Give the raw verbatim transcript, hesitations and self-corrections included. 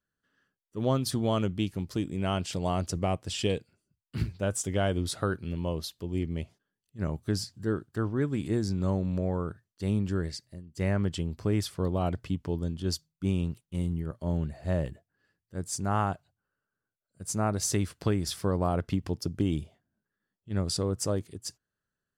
The ones who want to be completely nonchalant about the shit, that's the guy who's hurting the most, believe me. You know, because there, there really is no more dangerous and damaging place for a lot of people than just being in your own head. That's not, that's not a safe place for a lot of people to be. You know, so it's like, it's,